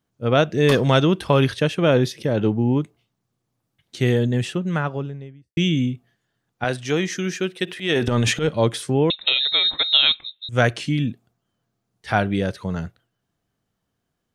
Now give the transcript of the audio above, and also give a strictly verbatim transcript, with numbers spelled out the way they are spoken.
و بعد اومده بود تاریخچه‌شو بررسی کرده بود که نوشته بود مقاله نویسی از جایی شروع شد که توی دانشگاه آکسفورد وکیل تربیت کنن.